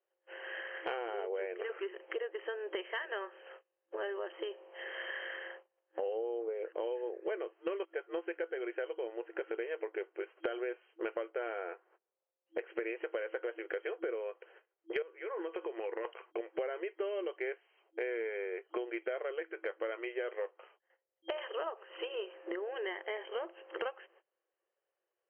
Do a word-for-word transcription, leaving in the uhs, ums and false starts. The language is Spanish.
Ah, bueno. Creo que, creo que son tejanos o algo así. Oh, de, oh, bueno, no los no sé categorizarlo como música sureña porque pues tal vez me falta experiencia para esa clasificación, pero yo yo lo noto como rock. Como para mí todo lo que es eh, con guitarra eléctrica para mí ya es rock. Es rock, sí, de una, es rock, rock